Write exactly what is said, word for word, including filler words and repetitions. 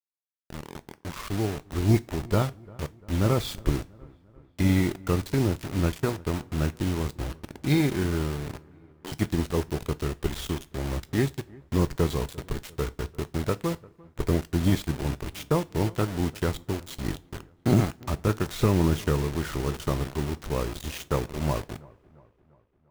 ушло в никуда, на распыл. И концы начал там найти невозможно. И э, Никита Михалков, который присутствовал на съезде, но отказался прочитать отчетный доклад, потому что если бы он прочитал, то он как бы участвовал в съезде. А так как с самого начала вышел Александр Голутва и зачитал бумагу